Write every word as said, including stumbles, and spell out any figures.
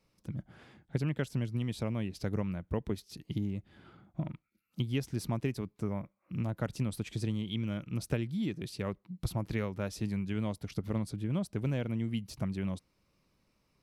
Хотя, мне кажется, между ними все равно есть огромная пропасть. И если смотреть вот на картину с точки зрения именно ностальгии, то есть я вот посмотрел, да, середину девяностых, чтобы вернуться в девяностые, вы, наверное, не увидите там девяностые.